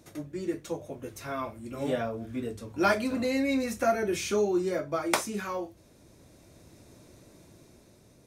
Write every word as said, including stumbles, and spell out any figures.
will be the talk of the town, you know? Yeah, will be the talk of like the town. Like, even they even started the show, yeah, but you see how